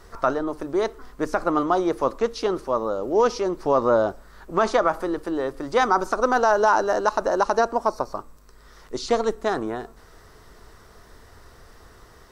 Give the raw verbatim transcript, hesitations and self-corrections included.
لانه في البيت بيستخدم المي فور كيتشن فور واشنج فور وما شابه، في في الجامعه بيستخدمها لحاجات مخصصه. الشغله الثانيه